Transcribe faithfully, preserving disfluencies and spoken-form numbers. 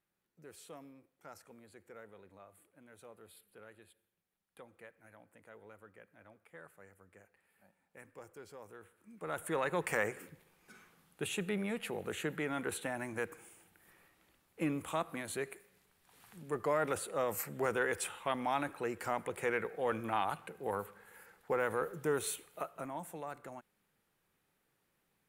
there's some classical music that I really love, and there's others that I just don't get, and I don't think I will ever get, and I don't care if I ever get. Right. And, but there's other, but I feel like, okay, this should be mutual. There should be an understanding that in pop music, regardless of whether it's harmonically complicated or not, or whatever, there's a, an awful lot going on.